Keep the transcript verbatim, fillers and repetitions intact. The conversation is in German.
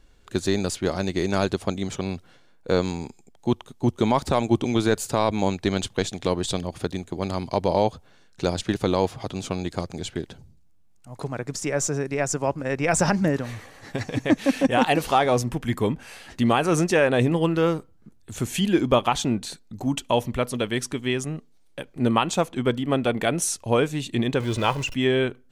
gesehen, dass wir einige Inhalte von ihm schon ähm, gut, gut gemacht haben, gut umgesetzt haben und dementsprechend, glaube ich, dann auch verdient gewonnen haben. Aber auch, klar, Spielverlauf hat uns schon in die Karten gespielt. Oh, guck mal, da gibt es die erste, die, erste Wort, die erste Handmeldung. Ja, eine Frage aus dem Publikum. Die Mainzer sind ja in der Hinrunde für viele überraschend gut auf dem Platz unterwegs gewesen. Eine Mannschaft, über die man dann ganz häufig in Interviews nach dem Spiel